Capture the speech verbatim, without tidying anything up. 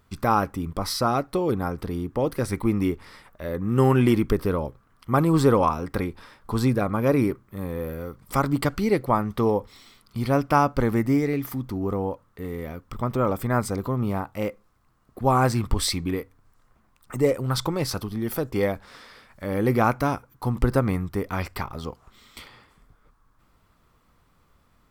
citati in passato in altri podcast e quindi eh, non li ripeterò, ma ne userò altri, così da magari eh, farvi capire quanto in realtà prevedere il futuro eh, per quanto riguarda la finanza e l'economia è quasi impossibile, ed è una scommessa a tutti gli effetti, è eh, legata completamente al caso.